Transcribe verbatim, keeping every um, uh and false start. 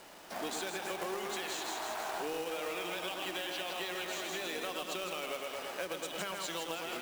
We'll set it for Barutis. Oh, they're a little bit lucky there, Jalgiris. Nearly another turnover. Evans pouncing on that.